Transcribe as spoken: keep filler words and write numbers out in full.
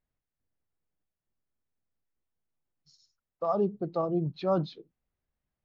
तारीख पे तारीख जज।